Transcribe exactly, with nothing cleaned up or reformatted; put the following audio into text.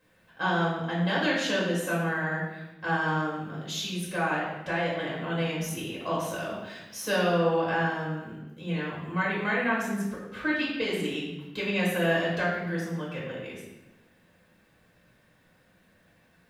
Um, another show this summer, um, she's got Dietland on AMC also. So, um, you know, Marti Marti Noxon's pr pretty busy giving us a a dark and gruesome look at ladies.